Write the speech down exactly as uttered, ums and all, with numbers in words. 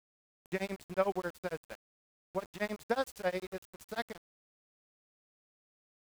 James nowhere says that. What James does say is the second